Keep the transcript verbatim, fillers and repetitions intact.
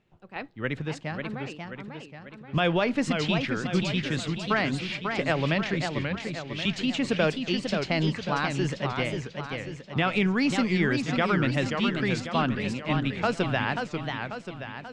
Okay. You ready for this, Kat? Ready for this, Kat? Ready for this, Kat? My wife is a teacher who teaches French to elementary students. She teaches about eight to ten classes a day. Now, in recent years, the government has decreased funding, and because of that,